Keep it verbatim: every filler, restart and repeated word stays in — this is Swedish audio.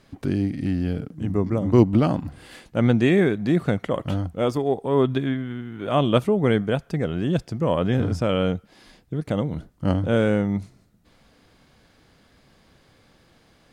i, i, I bubblan. bubblan. Nej, men det är ju det är självklart. Ja. Alltså, och, och det, alla frågor är berättigade. Det är jättebra. Det är, ja. så här, det är väl kanon. Ja. Um,